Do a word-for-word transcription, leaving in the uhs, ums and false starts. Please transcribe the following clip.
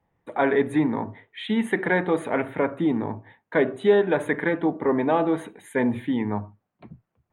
Al edzino, ŝi sekretos al fratino, kaj tiel la sekreto promenados sen fino.